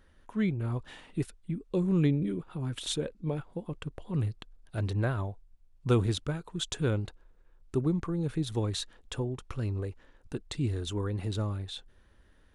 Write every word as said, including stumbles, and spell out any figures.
Green now, if you only knew how I've set my heart upon it." And now, though his back was turned, the whimpering of his voice told plainly that tears were in his eyes.